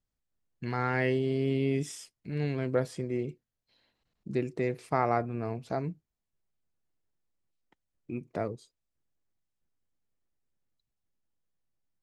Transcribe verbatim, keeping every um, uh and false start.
Mas não lembro assim de dele ter falado não, sabe? E tal.